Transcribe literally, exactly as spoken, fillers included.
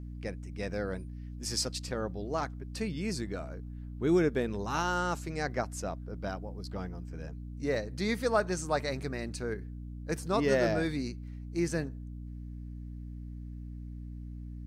get it together, and this is such terrible luck. But two years ago, we would have been laughing our guts up about what was going on for them. Yeah. Do you feel like this is like Anchorman two? It's not yeah. that the movie isn't